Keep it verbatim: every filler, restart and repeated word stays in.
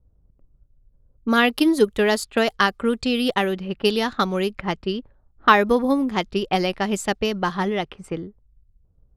মাৰ্কিন যুক্তৰাষ্ট্ৰই আক্ৰোতিৰি আৰু ধেকেলীয়া সামৰিক ঘাটি সাৰ্বভৌম ঘাটি এলেকা হিচাপে বাহাল ৰাখিছিল।